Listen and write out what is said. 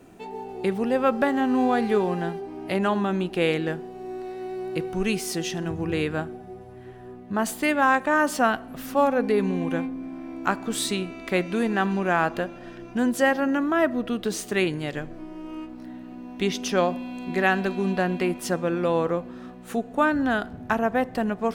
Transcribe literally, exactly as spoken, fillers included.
E voleva bene a nu agliona e non a Michela, e purisse ce ne voleva, ma steva a casa fuori dei mura, a così che i due innamorate non s'erano mai potute stregnere. Perciò grande contentezza per loro fu quando arapettano